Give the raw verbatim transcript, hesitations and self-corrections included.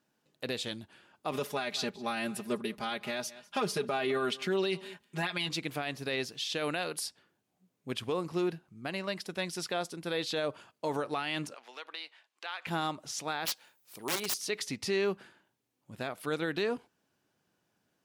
edition of the flagship Lions of Liberty podcast, hosted by yours truly. That means you can find today's show notes, which will include many links to things discussed in today's show, over at lionsofliberty.com slash 362. Without further ado,